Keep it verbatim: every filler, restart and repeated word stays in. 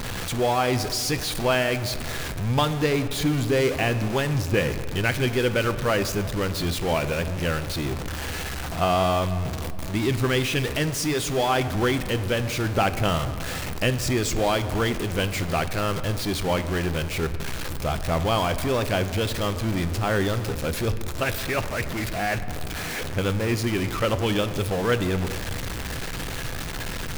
wise Six Flags Monday, Tuesday, and Wednesday. You're not going to get a better price than through N C S Y, that I can guarantee you. Um, the information, N C S Y great adventure dot com. N C S Y great adventure dot com. N C S Y great adventure dot com. Wow, I feel like I've just gone through the entire Yontif. I feel, I feel like we've had an amazing and incredible Yontif already. And